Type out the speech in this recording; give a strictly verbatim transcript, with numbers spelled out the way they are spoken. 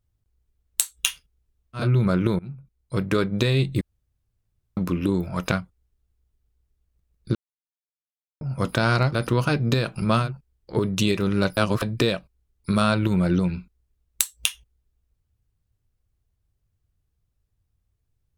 alum alum odode i bulu otam. Otara latwok adek ma odiedo latako adek ma alum alum.